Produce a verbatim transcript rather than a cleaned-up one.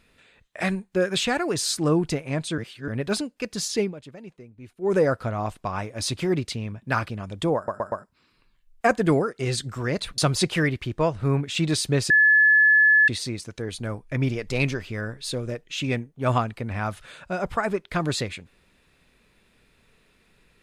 And the, the shadow is slow to answer here, and it doesn't get to say much of anything before they are cut off by a security team knocking on the door. At the door is Grit, some security people whom she dismisses. She sees that there's no immediate danger here, so that she and Johan can have a, a private conversation.